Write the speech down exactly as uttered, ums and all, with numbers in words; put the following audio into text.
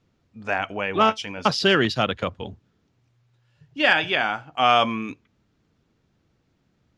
that way well, watching this. Our series had a couple. Yeah, yeah. Um,